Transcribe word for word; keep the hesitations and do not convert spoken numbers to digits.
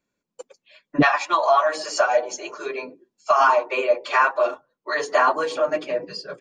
National honor societies, including Phi Beta Kappa, were established on the campus of